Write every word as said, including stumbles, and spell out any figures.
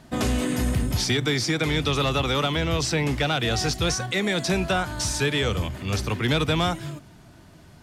siete y siete minutos de la tarde, hora menos en Canarias. Esto es eme ochenta Serie Oro. Nuestro primer tema